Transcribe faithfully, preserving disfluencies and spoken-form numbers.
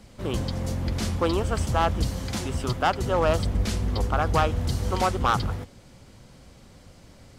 Conheça a cidade de Ciudad del Oeste, no Paraguai, no modo mapa.